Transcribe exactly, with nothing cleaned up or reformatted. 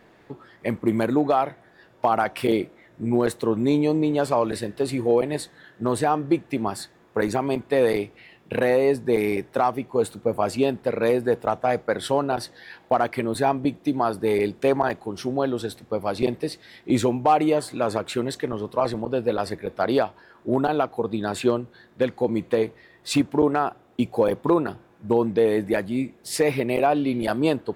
En primer lugar, para que nuestros niños, niñas, adolescentes y jóvenes no sean víctimas precisamente de redes de tráfico de estupefacientes, redes de trata de personas, para que no sean víctimas del tema de consumo de los estupefacientes, y son varias las acciones que nosotros hacemos desde la Secretaría. Una en la coordinación del comité CIPRUNA y CODEPRUNA, donde desde allí se genera el lineamiento